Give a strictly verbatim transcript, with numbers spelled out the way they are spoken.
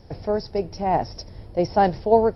The first big test. They signed four